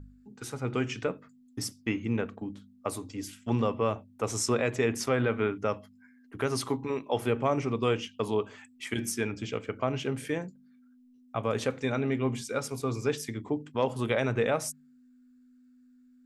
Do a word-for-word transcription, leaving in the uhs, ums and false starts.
das hat halt deutsche Dub, ist behindert gut. Also die ist wunderbar. Das ist so R T L zwei Level Dub. Du kannst es gucken auf Japanisch oder Deutsch. Also ich würde es dir natürlich auf Japanisch empfehlen. Aber ich habe den Anime, glaube ich, das erste Mal zwanzig sechzehn geguckt. War auch sogar einer der ersten.